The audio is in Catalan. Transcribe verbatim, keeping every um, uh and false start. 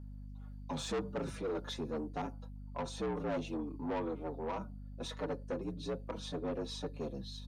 El seu perfil accidentat, el seu règim molt irregular, es caracteritza per severes sequeres.